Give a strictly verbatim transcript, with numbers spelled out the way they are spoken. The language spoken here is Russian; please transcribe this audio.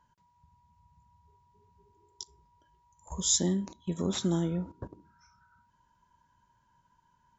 хусен его знаю